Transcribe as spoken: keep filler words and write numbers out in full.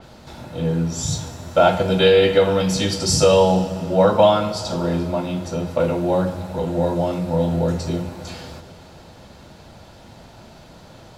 is back in the day, governments used to sell war bonds to raise money to fight a war, World War One, World War Two.